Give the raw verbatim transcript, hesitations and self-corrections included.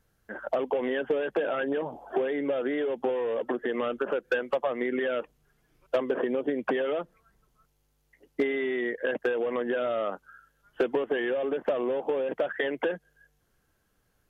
al comienzo de este año fue invadido por aproximadamente setenta familias campesinos sin tierra y este bueno ya se procedió al desalojo de esta gente